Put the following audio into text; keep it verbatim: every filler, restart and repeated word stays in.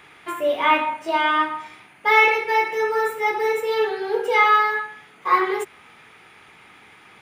से अच्छा पर्वत वो सबसे ऊंचा हम